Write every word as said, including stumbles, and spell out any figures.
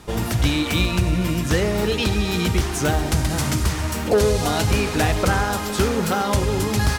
Auf die Insel Ibiza, Oma, die bleibt brav zu Haus.